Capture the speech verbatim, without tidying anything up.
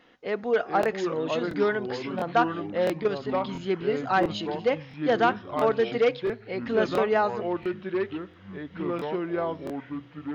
E, bu ara kısmına ulaşıyoruz. Görünüm kısmından da e, gösterip gizleyebiliriz aynı şekilde. Ya da orada direkt e, klasör yazdım. Orada direkt klasör yazdım.